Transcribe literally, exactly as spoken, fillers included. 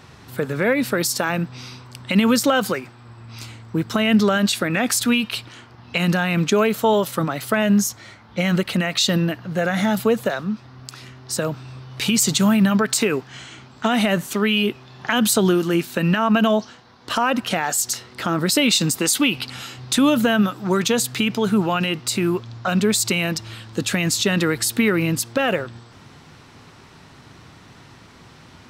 for the very first time, and it was lovely. We planned lunch for next week, and I am joyful for my friends and the connection that I have with them. So, piece of joy number two. I had three absolutely phenomenal podcast conversations this week. Two of them were just people who wanted to understand the transgender experience better.